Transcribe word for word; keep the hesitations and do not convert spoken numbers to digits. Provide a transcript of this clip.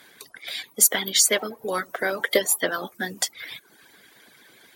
The Spanish Civil War broke this development.